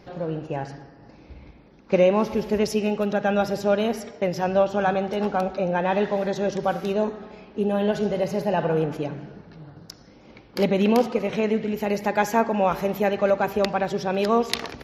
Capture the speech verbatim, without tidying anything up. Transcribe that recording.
provincias. Creemos que ustedes siguen contratando asesores pensando solamente en, en ganar el Congreso de su partido y no en los intereses de la provincia. Le pedimos que deje de utilizar esta casa como agencia de colocación para sus amigos